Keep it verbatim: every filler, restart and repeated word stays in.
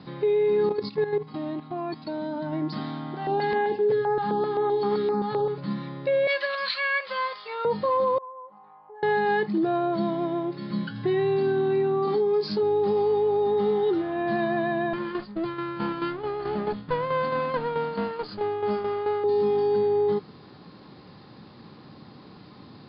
your strength in hard times. Let love be the hand that you hold. Let love fill your soul. Let love fill your soul.